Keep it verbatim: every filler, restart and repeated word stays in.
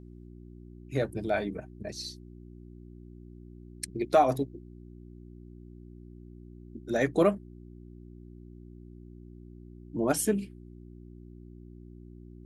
يا ابن اللعيبة ماشي. جبتها على طول. لعيب كرة. ممثل.